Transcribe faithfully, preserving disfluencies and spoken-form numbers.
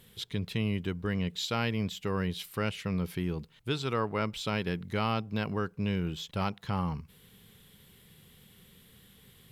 continue to bring exciting stories fresh from the field. Visit our website at god network news dot com.